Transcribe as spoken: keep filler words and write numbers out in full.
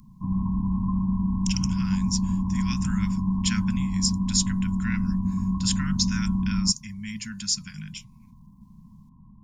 John Hines, the author of Japanese Descriptive Grammar, describes that as a major disadvantage.